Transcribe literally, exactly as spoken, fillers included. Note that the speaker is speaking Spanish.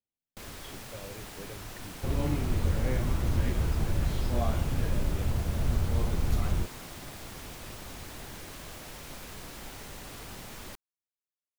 Sus padres fueron